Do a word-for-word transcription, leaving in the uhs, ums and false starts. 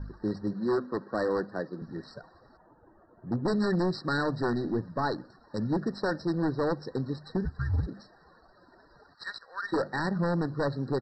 is the year for prioritizing yourself. Begin your new smile journey with Byte, and you could start seeing results in just two to three weeks. Just order your at-home impression kit